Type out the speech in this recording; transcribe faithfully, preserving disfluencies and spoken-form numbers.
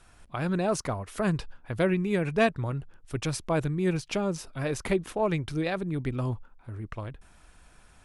I am an Asgard friend, I very near dead one, for just by the merest chance I escaped falling to the avenue below, I replied.